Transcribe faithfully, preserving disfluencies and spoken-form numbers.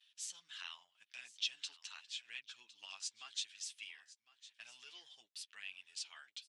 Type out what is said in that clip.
Somehow, at that gentle touch, Redcoat lost much of his fear, and a little hope sprang in his heart.